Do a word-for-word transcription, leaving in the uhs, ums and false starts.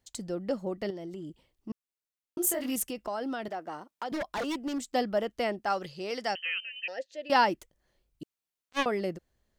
ಇಷ್ಟ್ ದೊಡ್ಡ್ ಹೋಟೆಲ್ನಲ್ಲಿ ರೂಮ್ ಸರ್ವಿಸ್ಗೆ ಕಾಲ್ ಮಾಡ್ದಾಗ ಅದು ಐದು ನಿಮಿಷದಲ್ ಬರುತ್ತೆ ಅಂತ ಅವ್ರ್ ಹೇಳ್ದಾಗ ಆಶ್ಚರ್ಯ ಆಯ್ತ್. ಇದು ಒಳ್ಳೇದು.